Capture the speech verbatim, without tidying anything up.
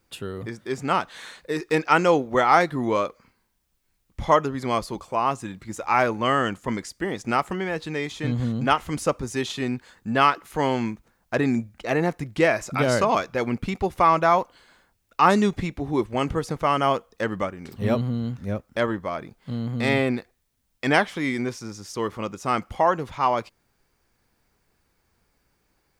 True. It's, it's not. It, and I know where I grew up, part of the reason why I was so closeted, because I learned from experience, not from imagination, mm-hmm. not from supposition, not from, I didn't, I didn't have to guess. Yeah, I right. saw it, that when people found out, I knew people who, if one person found out, everybody knew. Yep. Mm-hmm. Yep. Everybody. Mm-hmm. And, and actually, and this is a story for another time, part of how I